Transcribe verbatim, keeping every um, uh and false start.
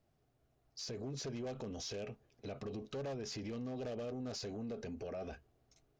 Según se dio a conocer, la productora decidió no grabar una segunda temporada.